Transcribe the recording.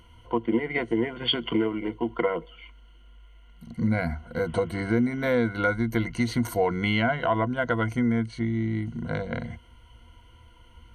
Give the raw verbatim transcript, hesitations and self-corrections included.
από την ίδια την ίδρυση του νεοελληνικού κράτους. Ναι, ε, το ότι δεν είναι δηλαδή τελική συμφωνία, αλλά μια καταρχήν έτσι... Ε...